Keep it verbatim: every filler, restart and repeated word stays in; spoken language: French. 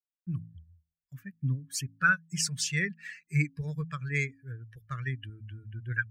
Non. En fait, non, c'est pas essentiel. Et pour en reparler, euh, pour parler de, de, de, de la